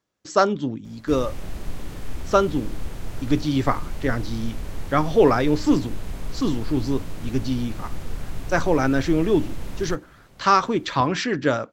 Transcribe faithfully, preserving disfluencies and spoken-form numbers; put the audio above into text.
三组一个三组一个记忆法这样记忆，然后后来用四组四组数字一个记忆法，再后来呢是用六组，就是他会尝试着